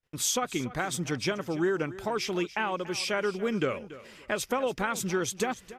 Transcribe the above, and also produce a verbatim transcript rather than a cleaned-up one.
sucking passenger Jennifer Reardon partially out of a shattered window. As fellow passengers death